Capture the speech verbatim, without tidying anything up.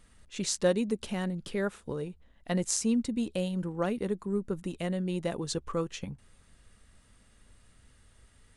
She studied the cannon carefully, and it seemed to be aimed right at a group of the enemy that was approaching.